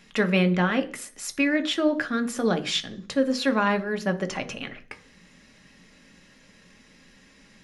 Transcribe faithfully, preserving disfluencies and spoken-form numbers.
Mister Van Dyke's spiritual consolation to the survivors of the Titanic.